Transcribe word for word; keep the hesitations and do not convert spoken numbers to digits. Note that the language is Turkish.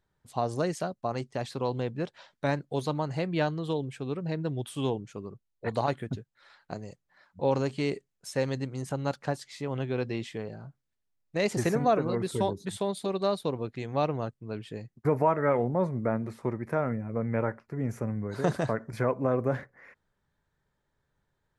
fazlaysa bana ihtiyaçları olmayabilir. Ben o zaman hem yalnız olmuş olurum hem de mutsuz olmuş olurum. O daha kötü. Hani oradaki sevmediğim insanlar kaç kişi ona göre değişiyor ya. Neyse senin var Kesinlikle mı? doğru Bir son bir söylüyorsun. son soru daha sor bakayım. Var mı aklında bir şey? Ve var ver olmaz mı? Bende soru biter mi ya? Ben meraklı bir insanım böyle. Farklı cevaplarda.